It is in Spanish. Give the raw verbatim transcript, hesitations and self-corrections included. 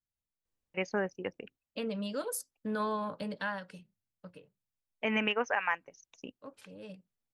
Eso decía sí. ¿Enemigos? No. En... Ah, ok. Ok. Enemigos amantes, sí. Ok.